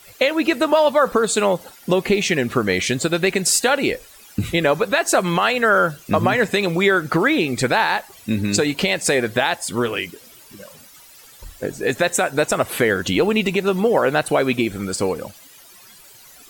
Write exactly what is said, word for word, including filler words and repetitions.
And we give them all of our personal location information so that they can study it. You know, but that's a minor, mm-hmm. a minor thing, and we are agreeing to that. Mm-hmm. So you can't say that that's really, you know, it's, it's, that's not that's not a fair deal. We need to give them more, and that's why we gave them this oil.